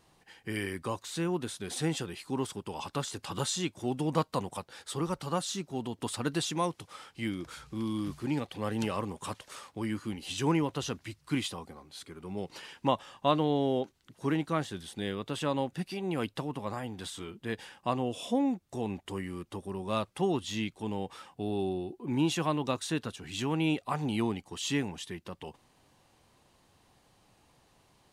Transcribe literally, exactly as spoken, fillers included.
えー、学生をですね戦車で引き殺すことが果たして正しい行動だったのか、それが正しい行動とされてしまうという国が隣にあるのかというふうに非常に私はびっくりしたわけなんですけれども、まああのー、これに関してですね私あの北京には行ったことがないんです。であの香港というところが当時この民主派の学生たちを非常に暗に陽にこう支援をしていたと